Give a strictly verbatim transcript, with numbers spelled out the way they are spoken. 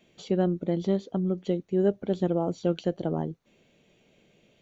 d'empreses amb l'objectiu de preservar els llocs de treball.